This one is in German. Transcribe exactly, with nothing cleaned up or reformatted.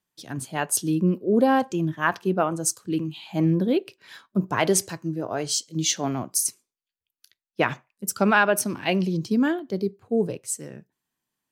ans Herz legen oder den Ratgeber unseres Kollegen Hendrik. Und beides packen wir euch in die Shownotes. Ja, jetzt kommen wir aber zum eigentlichen Thema, der Depotwechsel.